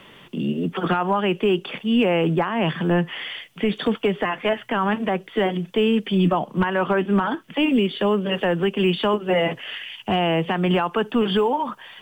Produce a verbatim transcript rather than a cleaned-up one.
il pourrait avoir été écrit euh, hier, là. Tu sais, je trouve que ça reste quand même d'actualité. Puis bon, malheureusement, tu sais, les choses, ça veut dire que les choses euh, euh, s'améliorent pas toujours.